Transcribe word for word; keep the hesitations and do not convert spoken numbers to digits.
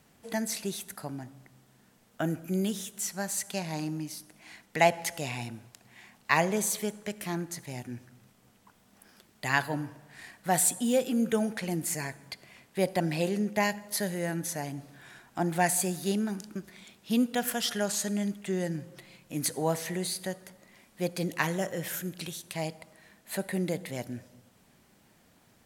ans Licht kommen. Und nichts, was geheim ist, bleibt geheim. Alles wird bekannt werden. Darum, was ihr im Dunkeln sagt, wird am hellen Tag zu hören sein. Und was ihr jemanden hinter verschlossenen Türen ins Ohr flüstert, wird in aller Öffentlichkeit verkündet werden.